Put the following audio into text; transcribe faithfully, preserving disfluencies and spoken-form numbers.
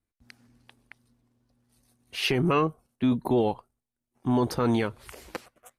Chemin du Gour, Montagnat